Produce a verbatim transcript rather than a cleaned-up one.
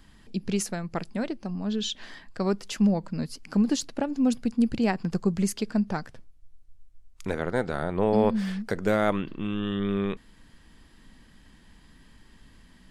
И при своем партнере там можешь кого-то чмокнуть. Кому-то что-то, правда, может быть неприятно, такой близкий контакт. Наверное, да. Но mm-hmm. когда... М-